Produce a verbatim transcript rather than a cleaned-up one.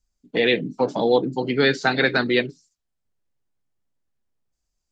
Espere, por favor, un poquito de sangre también.